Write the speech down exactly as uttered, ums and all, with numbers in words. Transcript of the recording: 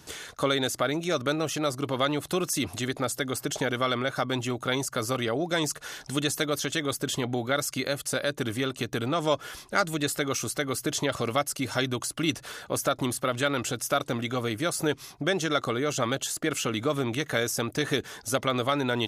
Kolejne sparingi odbędą się na zgrupowaniu w Turcji. dziewiętnastego stycznia rywalem Lecha będzie ukraińska Zoria Ługańsk, dwudziestego trzeciego stycznia bułgarski F C Etyr Wielkie Tyrnowo, a dwudziestego szóstego stycznia chorwacki Hajduk Split. Ostatnim sprawdzianem przed startem ligowej wiosny będzie dla kolejorza mecz z pierwszoligowym G K S-em Tychy, zaplanowany na